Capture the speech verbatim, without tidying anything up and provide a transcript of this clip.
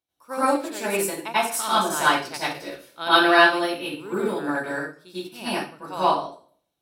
Crow portrays an ex-homicide detective unraveling a brutal murder he can't recall.